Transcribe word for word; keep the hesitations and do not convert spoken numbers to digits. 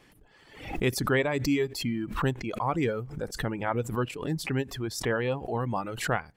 It's a great idea to print the audio that's coming out of the virtual instrument to a stereo or a mono track.